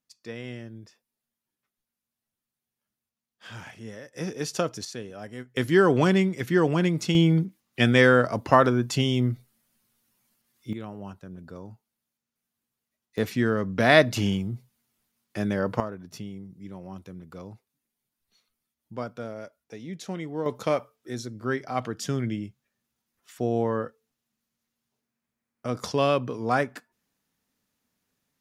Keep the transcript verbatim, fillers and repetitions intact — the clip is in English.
stand. Yeah, it, it's tough to say. Like if, if you're a winning, if you're a winning team and they're a part of the team, you don't want them to go. If you're a bad team and they're a part of the team, you don't want them to go. But the the U twenty World Cup is a great opportunity for a club like